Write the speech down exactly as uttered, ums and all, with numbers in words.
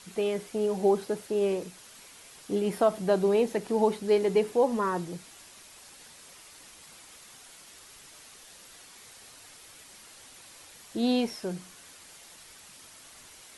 tem assim o rosto assim, ele sofre da doença que o rosto dele é deformado. Isso.